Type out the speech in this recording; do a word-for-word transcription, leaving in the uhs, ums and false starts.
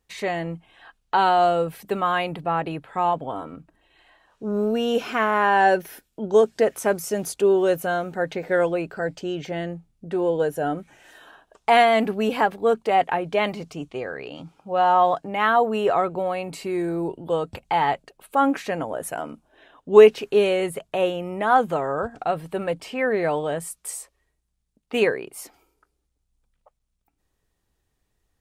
of the mind-body problem. We have looked at substance dualism, particularly Cartesian dualism, and we have looked at identity theory. Well, now we are going to look at functionalism, which is another of the materialists' theories.